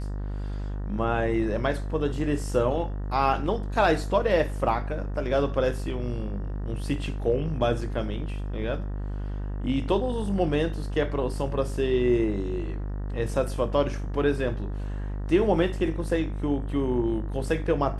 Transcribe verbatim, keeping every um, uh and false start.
Mas é mais culpa da direção. A, não, cara, a história é fraca, tá ligado? Parece um, um sitcom, basicamente, tá ligado? E todos os momentos que é pra, são pra ser é, satisfatórios, tipo, por exemplo, tem um momento que ele consegue que o, que o, consegue ter uma